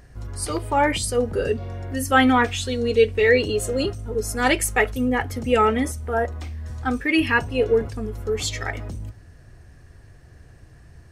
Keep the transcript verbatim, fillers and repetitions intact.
So far, so good. This vinyl actually weeded very easily. I was not expecting that, to be honest, but I'm pretty happy it worked on the first try.